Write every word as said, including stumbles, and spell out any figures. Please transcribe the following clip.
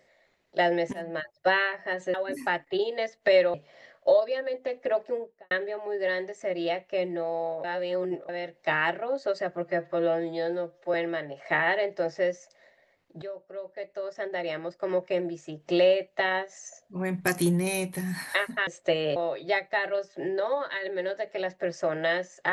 las mesas más bajas, o en patines, pero obviamente creo que un cambio muy grande sería que no va a haber, un, va a haber carros, o sea, porque pues, los niños no pueden manejar, entonces yo creo que todos andaríamos como que en bicicletas, O en patineta. ajá, este, o ya carros, no, al menos de que las personas